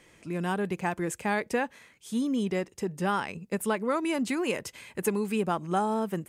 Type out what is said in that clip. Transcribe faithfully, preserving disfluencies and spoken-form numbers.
Leonardo DiCaprio's character, he needed to die. It's like Romeo and Juliet. It's a movie about love and